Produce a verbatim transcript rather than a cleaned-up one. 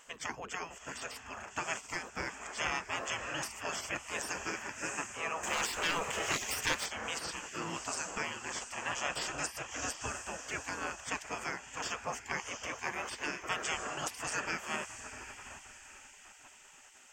Ciao-ciao, das ist Portagal-Kampag, Jam, Gymnast, Foświetnie zabawa, i również nauki, stacji mistrzów było to zadbają nasze trenerzy, dyscypliny sportu, piłka siatkowa, koszykówka i piłka ręczna, będzie mnóstwo zabawy.